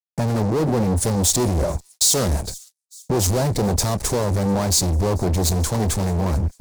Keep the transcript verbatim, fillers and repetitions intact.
and an award-winning film studio, Cernet, was ranked in the top twelve N Y C brokerages in twenty twenty-one.